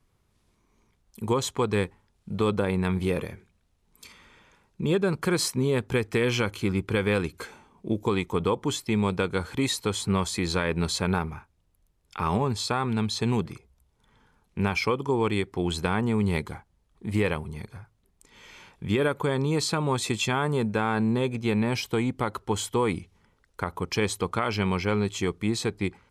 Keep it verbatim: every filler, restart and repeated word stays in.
Gospode, dodaj nam vjere. Nijedan krst nije pretežak ili prevelik, ukoliko dopustimo da ga Hristos nosi zajedno sa nama, a on sam nam se nudi. Naš odgovor je pouzdanje u njega, vjera u njega. Vjera koja nije samo osjećanje da negdje nešto ipak postoji, kako često kažemo želeći opisati